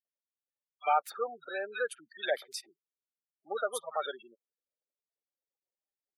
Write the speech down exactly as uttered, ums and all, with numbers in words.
bathroom ଡ୍ରେନରେ ଛୁଟି ଲାଗିଛି ମୁଁ ତାକୁ ସଫା କରିବି